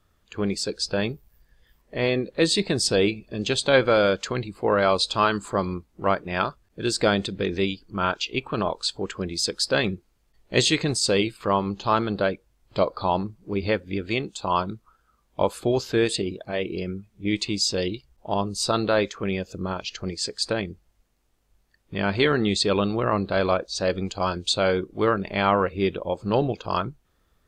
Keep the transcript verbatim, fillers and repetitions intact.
twenty sixteen. And as you can see, in just over twenty-four hours time from right now, it is going to be the March equinox for twenty sixteen. As you can see from time and date dot com, we have the event time of four thirty A M U T C on Sunday twentieth of March twenty sixteen. Now here in New Zealand we're on daylight saving time, so we're an hour ahead of normal time,